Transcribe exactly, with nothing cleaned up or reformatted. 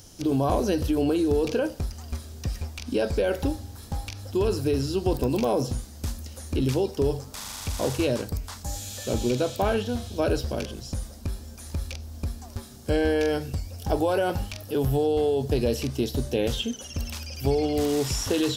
do mouse entre uma e outra e aperto duas vezes o botão do mouse. Ele voltou ao que era. Largura da página, várias páginas. É, agora eu vou pegar esse texto teste, vou selecionar